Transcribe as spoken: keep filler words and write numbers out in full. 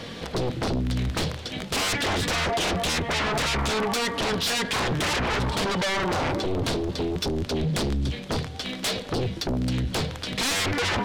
chicken.